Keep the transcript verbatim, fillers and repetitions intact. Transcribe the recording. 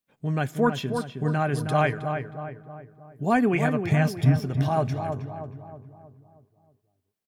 when my fortunes, when my fortunes were not as dire? dire. Why do we Why have do a past due for the pile driver?